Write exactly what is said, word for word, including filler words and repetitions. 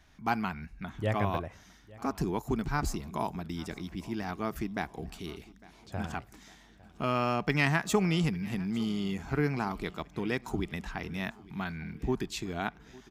บ้านมันนะก็ก็ถือว่าคุณภาพเสียงก็ออกมาดีจาก อี พี ที่แล้วก็ฟีดแบ็กโอเคนะครับเอ่อเป็นไงฮะช่วงนี้เห็นเห็นมีเรื่องราวเกี่ยวกับตัวเลขโควิดในไทยเนี่ยมันผู้ติดเชื้อ